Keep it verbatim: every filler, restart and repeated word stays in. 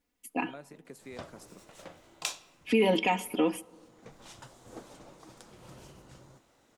Está. Va a decir que es Fidel Castro. Fidel Castro.